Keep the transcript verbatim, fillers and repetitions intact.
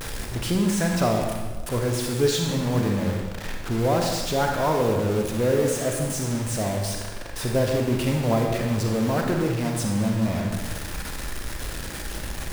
The king sent up for his physician in ordinary, who washed Jack all over with various essences and salves, so that he became white and was a remarkably handsome young man.